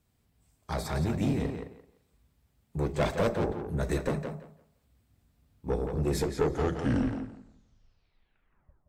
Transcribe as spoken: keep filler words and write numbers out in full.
आसानी दी है, वो चाहता तो न देता। वो हुक्म दे सकता था कि